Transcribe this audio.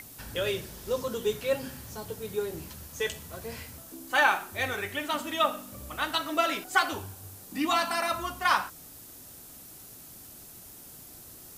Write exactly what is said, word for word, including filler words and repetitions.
Yoi, lu kudu bikin satu video ini. Sip, oke. Okay. Saya, Eno dari Clean Sound Studio, menantang kembali satu Diwatara Putra.